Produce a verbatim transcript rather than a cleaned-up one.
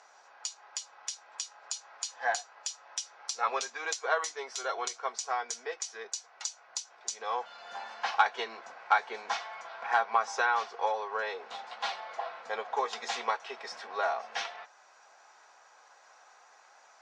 hat. Now I'm going to do this for everything so that when it comes time to mix it, you know, I can I can have my sounds all arranged. And of course you can see my kick is too loud.